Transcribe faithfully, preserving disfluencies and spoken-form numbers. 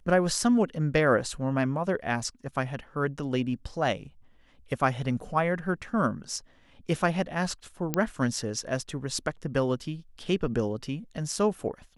but I was somewhat embarrassed when my mother asked if I had heard the lady play, if I had inquired her terms, if I had asked for references as to respectability, capability, and so forth.